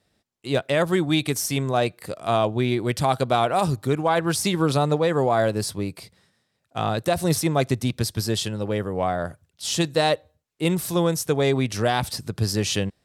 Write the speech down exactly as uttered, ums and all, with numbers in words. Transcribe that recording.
yeah, every week it seemed like uh, we we talk about oh, good wide receivers on the waiver wire this week. Uh, it definitely seemed like the deepest position in the waiver wire. Should that influence the way we draft the position?